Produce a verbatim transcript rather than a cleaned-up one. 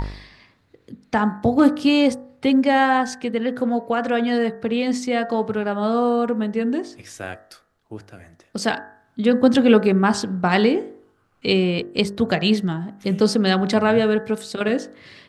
tampoco es que es- tengas que tener como cuatro años de experiencia como programador, ¿me entiendes? Exacto, justamente. O sea, yo encuentro que lo que más vale eh, es tu carisma. Entonces me da mucha rabia ver profesores